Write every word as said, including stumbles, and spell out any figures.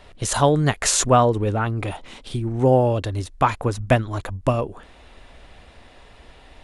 His whole neck swelled with anger. He roared and his back was bent like a bow.